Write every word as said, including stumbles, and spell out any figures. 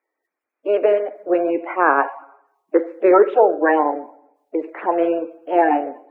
Even when you pass, the spiritual realm is coming and